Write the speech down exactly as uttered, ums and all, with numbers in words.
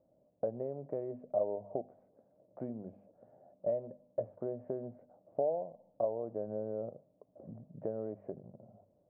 A name carries our hopes, dreams, and aspirations for our gener- generation.